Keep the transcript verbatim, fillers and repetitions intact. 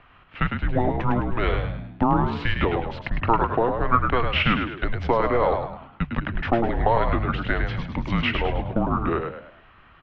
fifty well-drilled men, thorough sea dogs can turn a five hundred ton ship inside out if the controlling mind understands his position on the quarterdeck.